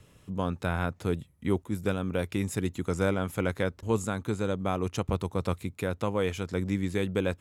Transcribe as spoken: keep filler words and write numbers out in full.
tehát hogy jó küzdelemre kényszerítjük az ellenfeleket, hozzánk közelebb álló csapatokat, akikkel tavaly esetleg Divízió egybe lett